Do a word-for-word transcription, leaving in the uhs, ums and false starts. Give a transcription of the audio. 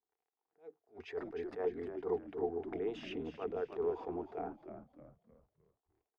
как кучер притягивает друг к другу клещи неподатливого хомута.